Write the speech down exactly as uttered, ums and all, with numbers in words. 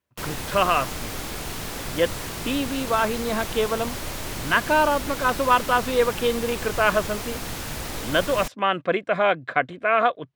क्रुद्धः अस्मि यत् टी.वी. वाहिन्यः केवलं नकारात्मकासु वार्तासु एव केन्द्रीकृताः सन्ति, न तु अस्मान् परितः घटिताः